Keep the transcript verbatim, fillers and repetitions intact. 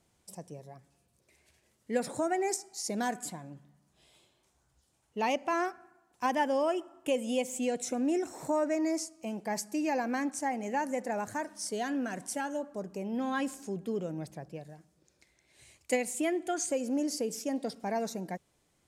esta tierra. Los jóvenes se marchan. La EPA ha dado hoy que dieciocho mil jóvenes en Castilla-La Mancha en edad de trabajar se han marchado porque no hay futuro en nuestra tierra. trescientos seis mil seiscientos parados en Castilla.